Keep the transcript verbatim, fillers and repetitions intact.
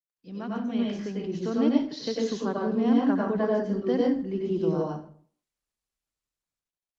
Emakumeek zein gizonek sexu jardunean kanporatzen duten likidoa.